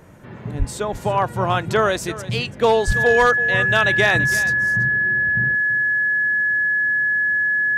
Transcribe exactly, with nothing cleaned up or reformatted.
And so far for Honduras, it's eight goals for and none against.